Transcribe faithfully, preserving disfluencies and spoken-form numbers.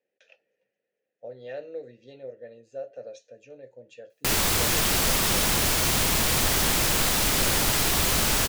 Ogni anno vi viene organizzata la stagione concertistica